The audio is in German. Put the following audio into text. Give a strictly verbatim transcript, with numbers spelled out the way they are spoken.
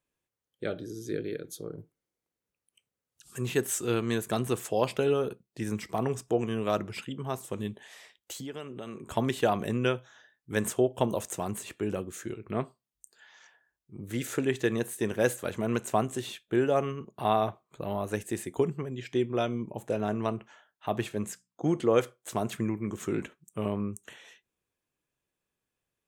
ja, diese Serie erzeugen. Wenn ich jetzt äh, mir das Ganze vorstelle, diesen Spannungsbogen, den du gerade beschrieben hast, von den Tieren, dann komme ich ja am Ende, wenn es hochkommt, auf zwanzig Bilder gefühlt, ne? Wie fülle ich denn jetzt den Rest? Weil ich meine, mit zwanzig Bildern, ah, sagen wir mal sechzig Sekunden, wenn die stehen bleiben auf der Leinwand, habe ich, wenn es gut läuft, zwanzig Minuten gefüllt. Ähm,